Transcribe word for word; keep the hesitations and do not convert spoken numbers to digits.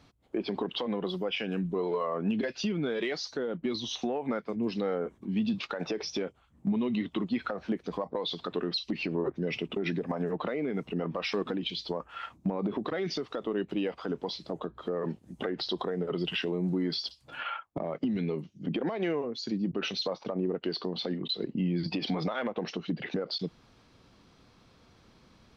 этим коррупционным разоблачением было негативное, резкое, безусловно. Это нужно видеть в контексте многих других конфликтных вопросов, которые вспыхивают между той же Германией и Украиной. Например, большое количество молодых украинцев, которые приехали после того, как правительство Украины разрешило им выезд именно в Германию среди большинства стран Европейского Союза. И здесь мы знаем о том, что Фридрих Мерц